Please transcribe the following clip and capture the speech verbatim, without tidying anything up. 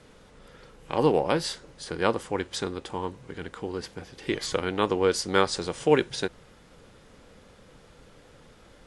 Otherwise, so the other forty percent of the time, we're going to call this method here. So in other words, the mouse has a forty percent